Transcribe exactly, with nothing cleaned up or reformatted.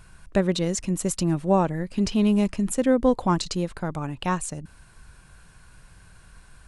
Beverages consisting of water containing a considerable quantity of carbonic acid.